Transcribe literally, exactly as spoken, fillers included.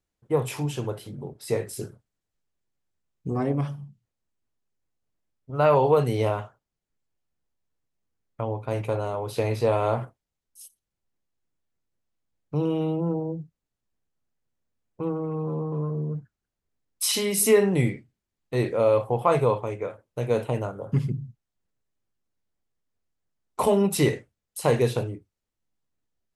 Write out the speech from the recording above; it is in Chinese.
要出什么题目？下一次来吧，来，我问你呀、让我看一看啊，我想一下啊，嗯嗯，七仙女，诶，呃，我换一个，我换一个，那个太难了。空姐，猜一个成语。